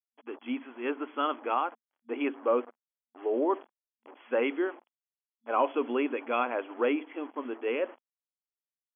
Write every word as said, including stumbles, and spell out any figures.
that Jesus is the Son of God, that He is both Lord, Savior, and also believe that God has raised Him from the dead,